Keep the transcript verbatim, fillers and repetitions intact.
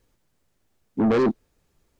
bill